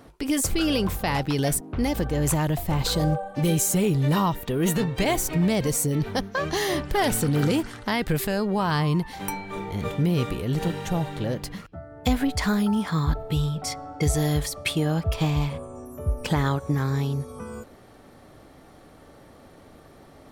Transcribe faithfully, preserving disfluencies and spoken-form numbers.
Because feeling fabulous never goes out of fashion. They say laughter is the best medicine. Personally, I prefer wine. And maybe a little chocolate. Every tiny heartbeat deserves pure care. Cloud nine.